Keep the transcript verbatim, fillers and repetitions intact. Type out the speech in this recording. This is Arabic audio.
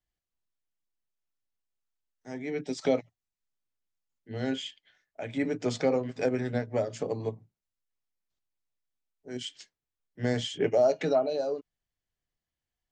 هجيب التذكرة. ماشي. اجيب التذكرة ونتقابل هناك بقى ان شاء الله. قشطة. ماشي، يبقى اكد عليا اول.